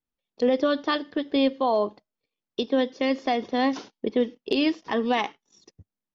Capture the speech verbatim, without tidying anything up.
The little town quickly evolved into a trade center between east and west.